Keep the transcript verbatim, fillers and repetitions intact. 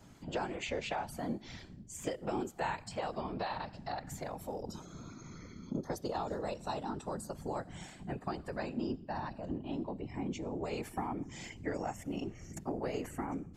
Janu Shirshasana. Sit bones back, tailbone back, exhale, fold. And press the outer right thigh down towards the floor and point the right knee back at an angle behind you, away from your left knee, away from